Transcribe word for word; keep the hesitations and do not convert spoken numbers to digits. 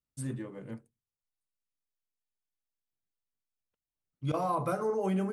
ediyor böyle. Ya ben onu oynamayı